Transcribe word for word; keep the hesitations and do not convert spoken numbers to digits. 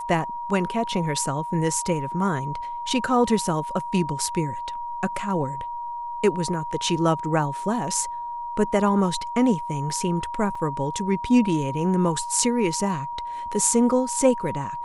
that, when catching herself in this state of mind, she called herself a feeble spirit, a coward. It was not that she loved Ralph less, but that almost anything seemed preferable to repudiating the most serious act, the single sacred act